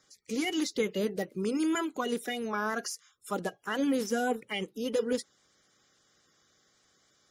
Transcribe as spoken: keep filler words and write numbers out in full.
clearly stated that minimum qualifying marks for the unreserved and E W S